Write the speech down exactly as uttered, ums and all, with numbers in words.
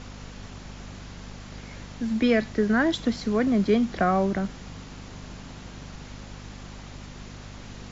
сбер ты знаешь что сегодня день траура